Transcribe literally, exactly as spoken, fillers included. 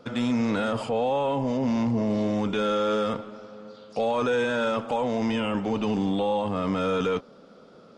أخاهم هودا قال يا قوم اعبدوا الله ما لكم